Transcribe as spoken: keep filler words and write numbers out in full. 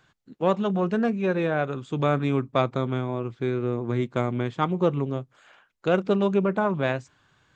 बहुत लोग बोलते हैं ना कि अरे यार सुबह नहीं उठ पाता मैं, और फिर वही काम है शाम को कर लूंगा। कर तो लोगे बेटा, वैसे